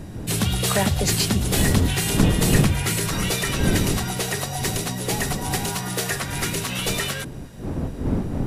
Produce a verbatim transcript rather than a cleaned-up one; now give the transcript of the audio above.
Crack is cheap.